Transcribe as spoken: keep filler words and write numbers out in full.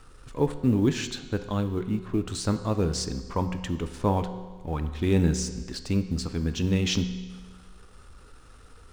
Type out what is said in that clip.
I've often wished that I were equal to some others in promptitude of thought, or in clearness and distinctness of imagination.